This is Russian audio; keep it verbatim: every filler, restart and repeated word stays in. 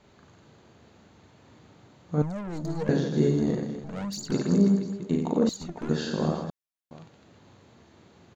У него день рождения, Настя к ней и Костя пришла.